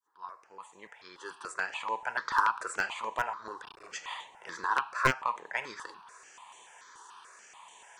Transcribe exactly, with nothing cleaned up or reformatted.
blog post in your pages, does not show up on the top, does not show up on a homepage, is not a pop-up or anything.